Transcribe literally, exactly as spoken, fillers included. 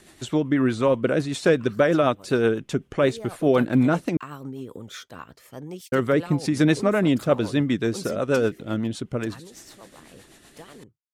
This will be resolved, but as you said, the bailout uh, took place before, and, and nothing. There are vacancies, and it's not only in Tabazimbi. There's other uh, municipalities.